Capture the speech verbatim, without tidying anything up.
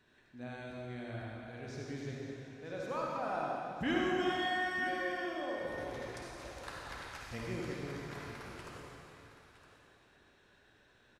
ng uh, the rest of music. Let us welcome Beauty! Thank you. Thank you.